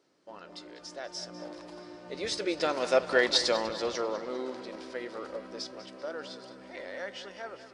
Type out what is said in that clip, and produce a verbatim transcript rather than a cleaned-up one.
want them to. It's that simple. It used to be done with upgrade stones. Those are removed in favor of this much better system. Hey, I actually have a